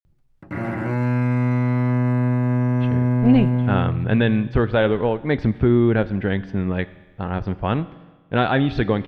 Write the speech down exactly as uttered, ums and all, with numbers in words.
Neat. Um, and then so we're excited, like, well, make some food, have some drinks, and like, I don't know, have some fun. And I, I'm used to going